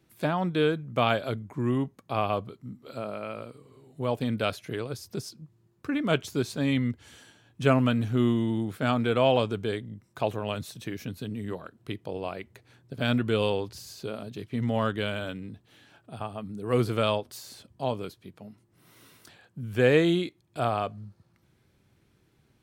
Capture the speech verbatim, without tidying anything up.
founded by a group of uh, wealthy industrialists, this, pretty much the same gentleman who founded all of the big cultural institutions in New York, people like the Vanderbilts, uh, J P Morgan, um, the Roosevelts, all those people. They uh,